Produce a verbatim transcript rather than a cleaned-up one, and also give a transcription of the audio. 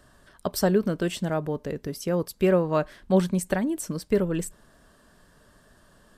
абсолютно точно работает. То есть я вот с первого, может, не страницы, но с первого листа